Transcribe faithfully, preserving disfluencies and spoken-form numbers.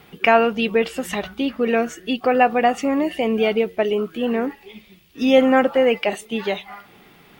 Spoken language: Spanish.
publicado diversos artículos y colaboraciones en Diario Palentino y El Norte de Castilla.